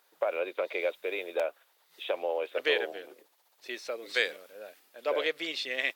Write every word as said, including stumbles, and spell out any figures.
pare l'ha detto anche Gasperini da diciamo è stato è vero, è vero. Sì, è stato un signore, dai. E dopo eh. che vinci eh,